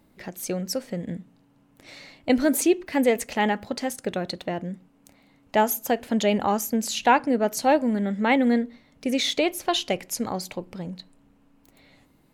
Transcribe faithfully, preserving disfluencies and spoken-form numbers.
Kommunikation zu finden. Im Prinzip kann sie als kleiner Protest gedeutet werden. Das zeugt von Jane Austens starken Überzeugungen und Meinungen, die sie stets versteckt zum Ausdruck bringt.